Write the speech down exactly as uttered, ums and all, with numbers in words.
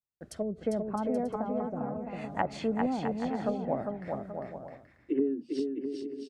told Pontius that she loved her work. Is, is, is